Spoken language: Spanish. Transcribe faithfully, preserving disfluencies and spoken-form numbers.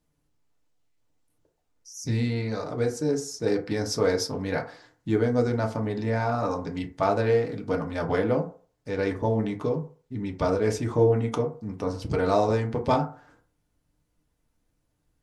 Sí, a veces eh, pienso eso. Mira, yo vengo de una familia donde mi padre, el- bueno, mi abuelo era hijo único y mi padre es hijo único. Entonces, por el lado de mi papá,